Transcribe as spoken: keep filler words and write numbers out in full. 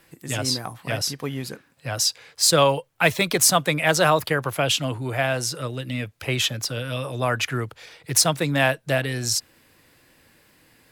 is yes. email, right? Yes. People use it. Yes. So I think it's something, as a healthcare professional who has a litany of patients, a, a large group, it's something that that is